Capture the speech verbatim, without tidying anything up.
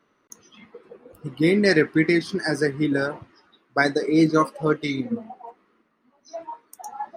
He gained a reputation as a healer by the age of thirteen.